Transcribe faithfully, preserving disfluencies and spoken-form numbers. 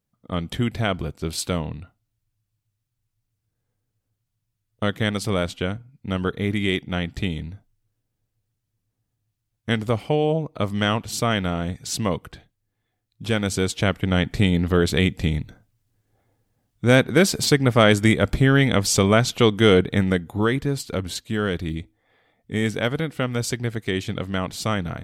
on two tablets of stone. Arcana Celestia, number eighty-eight nineteen. And the whole of Mount Sinai smoked. Genesis chapter nineteen, verse eighteen. That this signifies the appearing of celestial good in the greatest obscurity is evident from the signification of Mount Sinai.